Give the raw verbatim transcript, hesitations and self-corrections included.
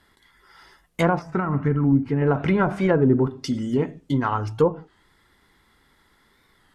Era strano per lui che nella prima fila delle bottiglie, in alto,